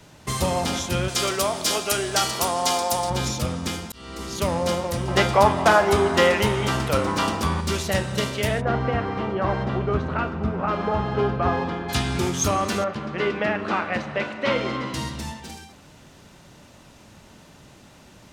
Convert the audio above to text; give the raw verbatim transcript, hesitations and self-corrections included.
Force de l'ordre de la France sont des compagnies d'élite, de Saint-Étienne à Perpignan ou de Strasbourg à Montauban. Nous sommes les maîtres à respecter.